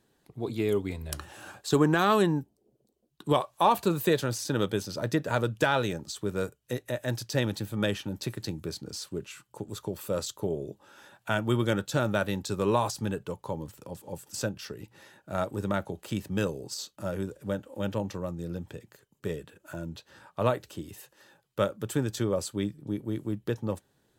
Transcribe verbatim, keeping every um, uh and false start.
What year are we in now? So we're now in, well, after the theatre and cinema business, I did have a dalliance with a, a entertainment information and ticketing business, which was called First Call. And we were going to turn that into the last minute dot com of, of, of the century uh, with a man called Keith Mills, uh, who went went on to run the Olympic bid. And I liked Keith, but between the two of us, we, we, we, we'd bitten off